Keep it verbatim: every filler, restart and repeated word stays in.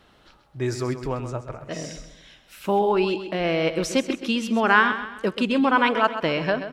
dezoito anos atrás. É. Foi, é, eu sempre quis morar, eu queria morar na Inglaterra,